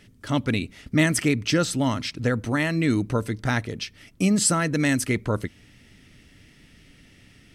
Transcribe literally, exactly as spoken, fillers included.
company. Manscaped just launched their brand new Perfect Package. Inside the Manscaped Perfect